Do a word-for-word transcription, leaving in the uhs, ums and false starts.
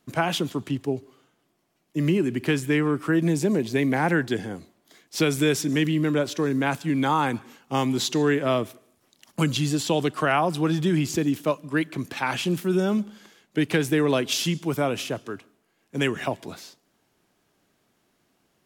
compassion for people immediately because they were created in his image. They mattered to him. It says this, and maybe you remember that story in Matthew nine, um, the story of when Jesus saw the crowds. What did he do? He said he felt great compassion for them because they were like sheep without a shepherd and they were helpless.